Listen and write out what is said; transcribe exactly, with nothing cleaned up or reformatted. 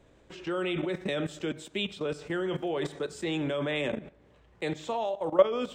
which journeyed with him stood speechless, hearing a voice, but seeing no man. And Saul arose